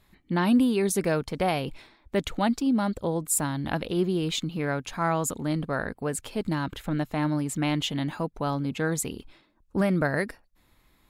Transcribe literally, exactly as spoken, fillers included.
Ninety years ago today, the twenty-month-old son of aviation hero Charles Lindbergh was kidnapped from the family's mansion in Hopewell, New Jersey. Lindbergh,